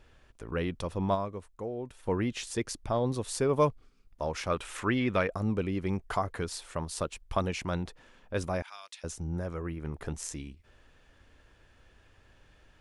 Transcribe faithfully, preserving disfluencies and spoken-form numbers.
The rate of a mark of gold for each six pounds of silver, thou shalt free thy unbelieving carcass from such punishment as thy heart has never even conceived.